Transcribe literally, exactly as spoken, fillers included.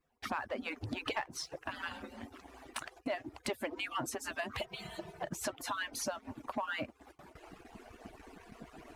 fact that you, you get um, you know, different nuances of opinion, sometimes some quite